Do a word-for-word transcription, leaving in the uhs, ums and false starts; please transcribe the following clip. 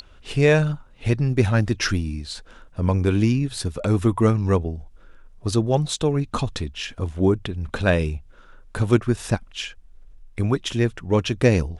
Here, hidden behind the trees, among the leaves of overgrown rubble, was a one-storey cottage of wood and clay, covered with thatch, in which lived Roger Gale,